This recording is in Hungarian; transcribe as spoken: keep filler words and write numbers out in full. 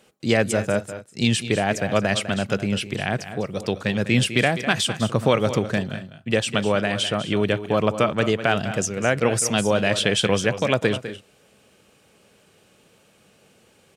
jegyzetet inspirált, meg adásmenetet inspirált, forgatókönyvet inspirált, másoknak a forgatókönyve. Ügyes megoldása, jó gyakorlata, vagy épp ellenkezőleg rossz megoldása és rossz gyakorlata, és